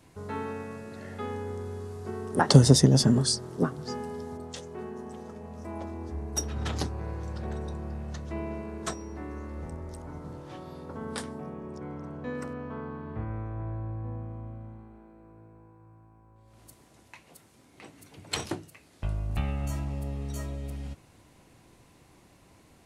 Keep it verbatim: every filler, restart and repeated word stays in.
Vale. Entonces así lo hacemos. Vamos.